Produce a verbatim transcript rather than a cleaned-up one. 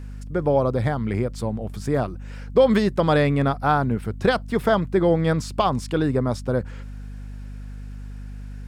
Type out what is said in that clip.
bevarade hemlighet som officiell. De vita marängerna är nu för trettiofemte gången spanska ligamästare.